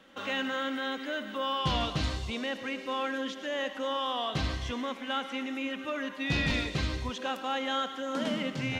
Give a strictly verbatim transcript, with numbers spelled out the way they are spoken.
Kena në këtë botë, ti me prit por është e kodë, shumë më flasin mirë për ty, kush ka faja të e ti.